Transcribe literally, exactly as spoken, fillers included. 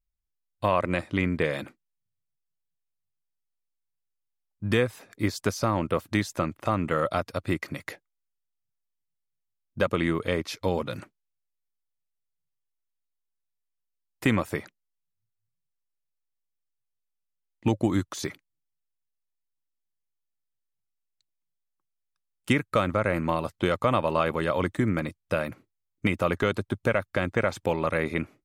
Arne Lindén. Death is the sound of distant thunder at a picnic. W H Auden. Timothy. Luku yksi. Kirkkain värein maalattuja kanavalaivoja oli kymmenittäin. Niitä oli köytetty peräkkäin teräspollareihin,